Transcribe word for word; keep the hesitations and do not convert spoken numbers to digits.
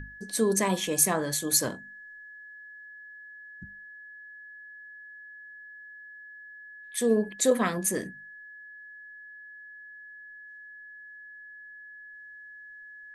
住在学校的宿舍。租租房子。